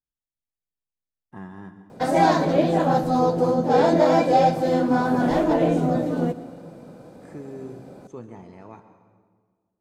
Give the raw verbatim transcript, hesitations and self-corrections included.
อ่าคือส่วนใหญ่แล้วอะ